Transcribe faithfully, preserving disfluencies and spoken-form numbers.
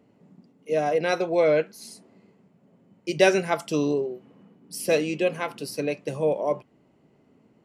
Yeah, in other words, it doesn't have to, so you don't have to select the whole object.